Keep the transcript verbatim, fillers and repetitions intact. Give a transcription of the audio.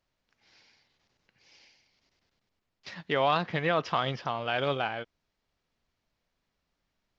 有啊，肯定要尝一尝，来都来了。